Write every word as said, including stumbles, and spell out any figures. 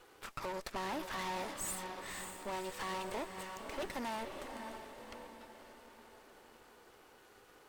called my files. When you find it, click on it.